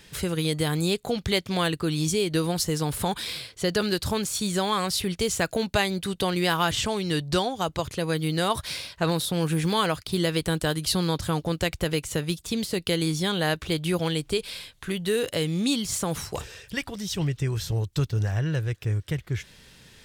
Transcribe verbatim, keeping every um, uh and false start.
Février dernier, complètement alcoolisé et devant ses enfants. Cet homme de trente-six ans a insulté sa compagne tout en lui arrachant une dent, rapporte La Voix du Nord. Avant son jugement, alors qu'il avait interdiction d'entrer en contact avec sa victime, ce Calaisien l'a appelé durant l'été plus de mille cent fois. Les conditions météo sont automnales avec quelques...